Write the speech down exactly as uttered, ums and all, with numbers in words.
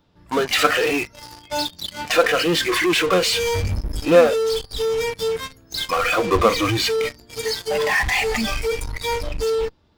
ما انت فاكره ايه؟ انت فاكره الرزق فلوسه بس؟ لا، ما الحب برضه رزق. وانت هتحبني؟